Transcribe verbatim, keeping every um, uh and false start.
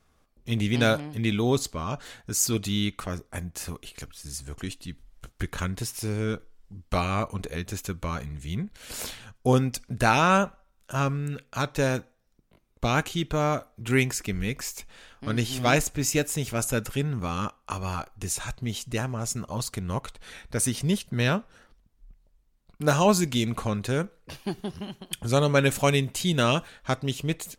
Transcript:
In die Wiener, mhm. in die Losbar. Das ist so die, quasi, so, ich glaube, das ist wirklich die bekannteste Bar und älteste Bar in Wien. Und da ähm, hat der Barkeeper Drinks gemixt. Und mhm. ich weiß bis jetzt nicht, was da drin war, aber das hat mich dermaßen ausgenockt, dass ich nicht mehr nach Hause gehen konnte, sondern meine Freundin Tina hat mich mit